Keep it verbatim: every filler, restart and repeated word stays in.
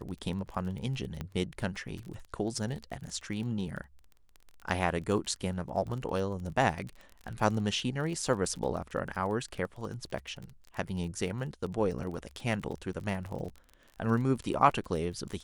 we came upon an engine in mid-country with coals in it and a stream near. I had a goat skin of almond oil in the bag, and found the machinery serviceable after an hour's careful inspection, having examined the boiler with a candle through the manhole, and removed the autoclaves of the